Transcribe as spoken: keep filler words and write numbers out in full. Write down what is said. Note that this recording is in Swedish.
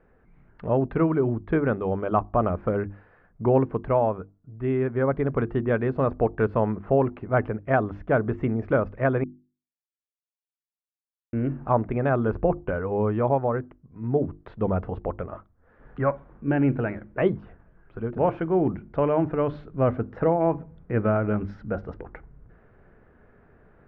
Ja, otrolig otur ändå med lapparna, för golf och trav, det, vi har varit inne på det tidigare, det är sådana sporter som folk verkligen älskar besinningslöst, eller mm. antingen eller sporter, och jag har varit mot de här två sporterna. Ja, men inte längre. Nej, absolut. Varsågod, tala om för oss varför trav är världens bästa sport.